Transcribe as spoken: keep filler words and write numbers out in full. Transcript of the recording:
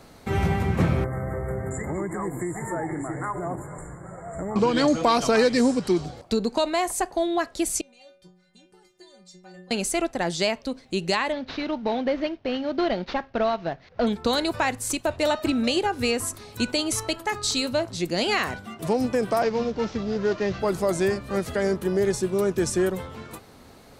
Muito difícil sair demais. Eu não dou nem um passo aí, eu derrubo tudo. Tudo começa com um aquecimento importante para conhecer o trajeto e garantir o bom desempenho durante a prova. Antônio participa pela primeira vez e tem expectativa de ganhar. Vamos tentar e vamos conseguir ver o que a gente pode fazer para ficar em primeiro, segundo e terceiro.